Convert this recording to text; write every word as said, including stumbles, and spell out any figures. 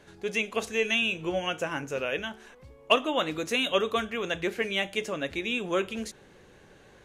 त्यो चाहिँ कसले नै गुमाउन चाहन्छ र हैन। अर्को भनेको चाहिँ अरु कन्ट्री भन्दा डिफरेन्ट यहाँ के छ भन्दाखेरि वर्किङ